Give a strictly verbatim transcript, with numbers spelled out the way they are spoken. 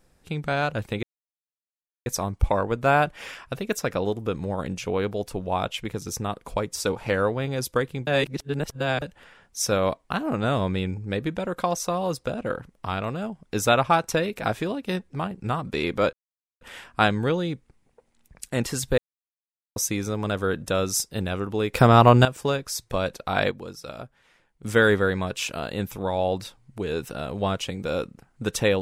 Bad. I think it's on par with that. I think it's like a little bit more enjoyable to watch because it's not quite so harrowing as Breaking Bad. So I don't know. I mean, maybe Better Call Saul is better. I don't know. Is that a hot take? I feel like it might not be, but I'm really anticipating the season whenever it does inevitably come out on Netflix. But I was uh, very, very much uh, enthralled with uh, watching the the tale